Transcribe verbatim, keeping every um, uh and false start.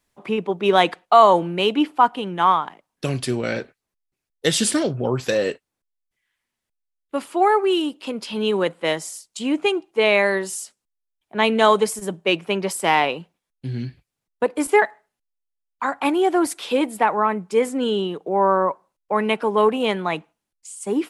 people be like, oh, maybe fucking not. Don't do it. It's just not worth it. Before we continue with this, do you think there's, and I know this is a big thing to say, mm-hmm. but is there, are any of those kids that were on Disney or or Nickelodeon like safe